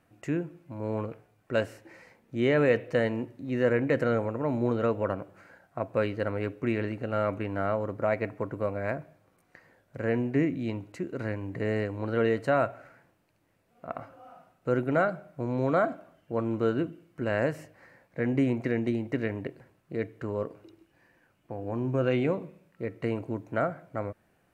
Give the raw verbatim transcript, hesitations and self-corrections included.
Into மூணு plus ஏவை எத்தனை இதை ரெண்டு எத்தனை தடவை போட்டோம்னா மூணு தடவை போடணும். அப்போ இதை நம்ம எப்படி எழுதிக்கலாம் அப்படின்னா ஒரு ப்ராக்கெட் போட்டுக்கோங்க. ரெண்டு இன்ட்டு ரெண்டு மூணு தடவை எழுதியாச்சா, பெருக்குனா மூணா ஒன்பது ப்ளஸ் ரெண்டு இன்ட்டு ரெண்டு இன்ட்டு ரெண்டு எட்டு வரும். இப்போ ஒன்பதையும் எட்டையும் கூட்டினா நம்ம